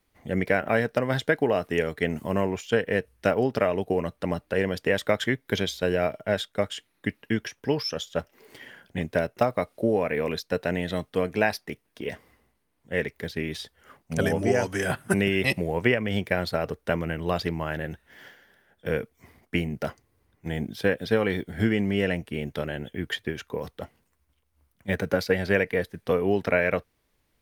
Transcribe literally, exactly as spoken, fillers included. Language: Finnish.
ja mikä on aiheuttanut vähän spekulaatioakin, on ollut se, että Ultraa lukuun ottamatta ilmeisesti S kaksikymmentäyksi ja S kaksikymmentäyksi Plusassa, niin tämä takakuori olisi tätä niin sanottua glastickiä, eli siis muovia, Eli muovia. Niin, muovia, mihinkään saatu tämmöinen lasimainen ö, pinta, niin se, se oli hyvin mielenkiintoinen yksityiskohta, että tässä ihan selkeästi toi Ultra erottaa